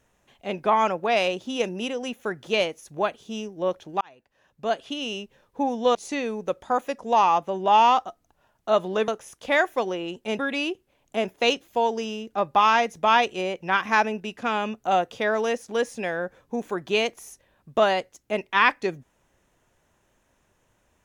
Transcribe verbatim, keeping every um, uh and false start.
and gone away, he immediately forgets what he looked like. But he who looked to the perfect law, the law of liberty, looks carefully in liberty and faithfully abides by it, not having become a careless listener who forgets, but an active